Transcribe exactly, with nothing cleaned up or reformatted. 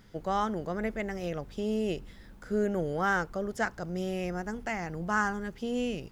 หนูก็หนูก็ไม่ได้เป็นนางเอกหรอกพี่คือหนูอ่ะก็รู้จักกับเมย์มาตั้งแต่อนุบาลแล้วนะพี่